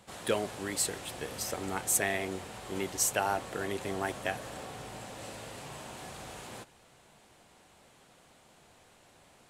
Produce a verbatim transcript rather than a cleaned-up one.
don't research this. I'm not saying you need to stop or anything like that.